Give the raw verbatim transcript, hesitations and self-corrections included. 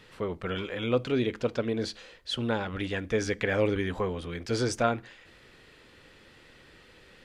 fuego. Pero el, el otro director también es, es una brillantez de creador de videojuegos, güey. Entonces estaban...